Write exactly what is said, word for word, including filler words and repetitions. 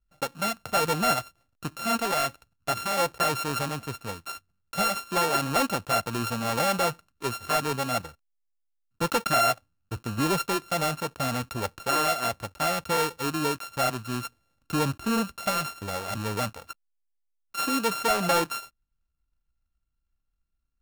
but not quite enough to counteract the higher prices and interest rates. Cash flow on rental properties in Orlando is harder than ever. Book a call with the Real Estate Financial Planner to apply our proprietary eighty-eight strategies to improve cash flow on your rentals. See the show notes